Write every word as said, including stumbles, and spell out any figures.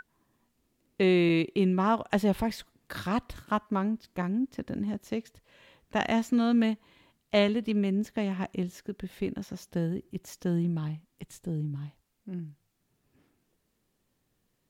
øh, en meget, altså jeg har faktisk ret, ret mange gange til den her tekst. Der er sådan noget med, alle de mennesker, jeg har elsket, befinder sig stadig et sted i mig, et sted i mig. Mm.